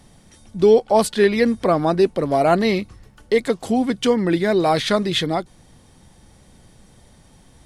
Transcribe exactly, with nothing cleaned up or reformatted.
ਦੋ ਆਸਟ੍ਰੇਲੀਅਨ ਭਰਾਵਾਂ ਦੇ ਪਰਿਵਾਰਾਂ ਨੇ ਇੱਕ ਖੂਹ ਵਿੱਚੋਂ ਮਿਲੀਆਂ ਲਾਸ਼ਾਂ ਦੀ ਸ਼ਨਾਖਤ